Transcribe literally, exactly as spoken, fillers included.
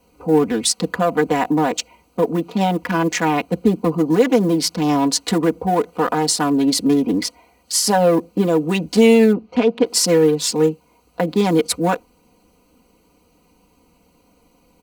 porters to cover that much, but we can contract the people who live in these towns to report for us on these meetings. So, you know, we do take it seriously. Again, it's what